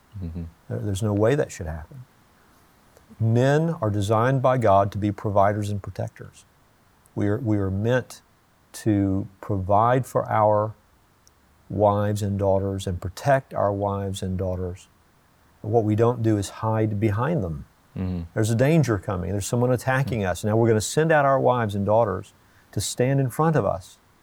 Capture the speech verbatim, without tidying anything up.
Mm-hmm. There's no way that should happen. Men are designed by God to be providers and protectors. We are, we are meant to provide for our wives and daughters and protect our wives and daughters. What we don't do is hide behind them. Mm-hmm. There's a danger coming. There's someone attacking mm-hmm. us. Now we're going to send out our wives and daughters to stand in front of us